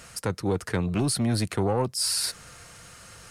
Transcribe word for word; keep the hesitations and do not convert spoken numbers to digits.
statuetkę Blues Music Awards